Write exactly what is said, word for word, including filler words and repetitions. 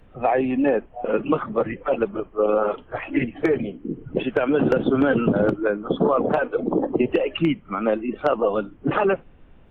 عينات المخبر يطالب بتحليل ثاني باش تعمل له سمان الاسبوع القادم لتاكيد معناها الاصابه والحاله